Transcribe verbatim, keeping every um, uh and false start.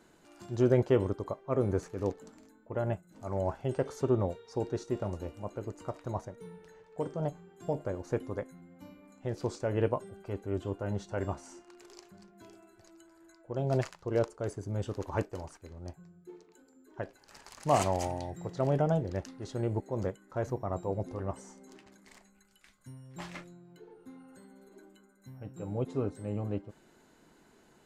充電ケーブルとかあるんですけど、これはね、あの返却するのを想定していたので全く使ってません。これとね、本体をセットで変装してあげれば OK という状態にしてあります。これがね、取扱説明書とか入ってますけどね。はい。まあ、あのー、こちらもいらないんでね、一緒にぶっ込んで返そうかなと思っております。はい。じゃあもう一度ですね、読んでいきます。